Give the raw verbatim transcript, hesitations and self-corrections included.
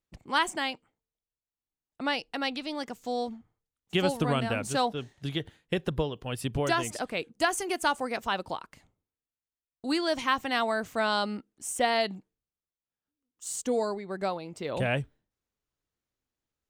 last night, am I am I giving like a full Give full us the rundown. rundown. So Just the, the, hit the bullet points. The important Dust, things. Okay, Dustin gets off work at five o'clock. We live half an hour from said store we were going to. Okay.